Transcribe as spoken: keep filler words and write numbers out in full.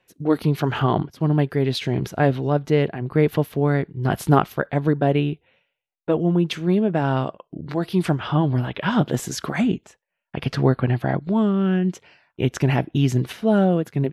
working from home. It's one of my greatest dreams. I've loved it. I'm grateful for it. That's not for everybody. But when we dream about working from home, we're like, oh, this is great. I get to work whenever I want. It's going to have ease and flow. It's going to